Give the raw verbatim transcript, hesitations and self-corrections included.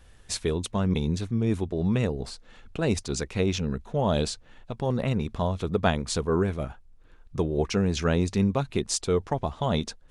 fields by means of movable mills, placed as occasion requires, upon any part of the banks of a river. The water is raised in buckets to a proper height,